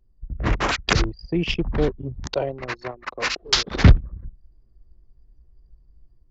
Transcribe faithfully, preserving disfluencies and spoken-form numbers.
Три сыщика и тайна замка ужасов.